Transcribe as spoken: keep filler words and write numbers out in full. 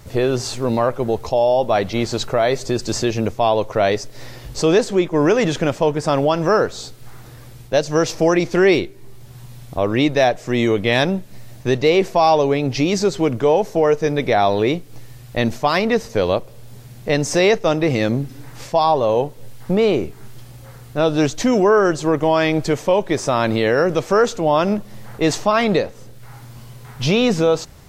his remarkable call by Jesus Christ, his decision to follow Christ. So this week we're really just going to focus on one verse. That's verse forty-three. I'll read that for you again. The day following, Jesus would go forth into Galilee, and findeth Philip, and saith unto him, Follow me. Now there's two words we're going to focus on here. The first one is findeth. Jesus